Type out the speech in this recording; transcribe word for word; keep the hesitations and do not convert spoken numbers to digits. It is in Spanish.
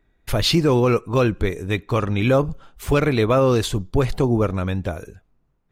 Fallido gol- golpe de Kornilov fue relevado de su puesto gubernamental.